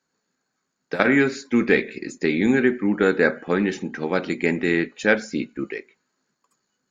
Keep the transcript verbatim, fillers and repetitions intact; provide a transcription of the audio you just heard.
Dariusz Dudek ist der jüngere Bruder der polnischen Torwartlegende Jerzy Dudek.